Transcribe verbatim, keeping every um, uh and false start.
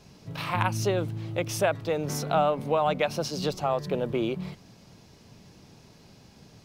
passive acceptance of, well, I guess this is just how it's going to be.